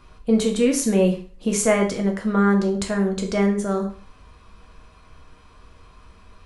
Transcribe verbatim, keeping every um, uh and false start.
"Introduce me," he said in a commanding tone to Denzel.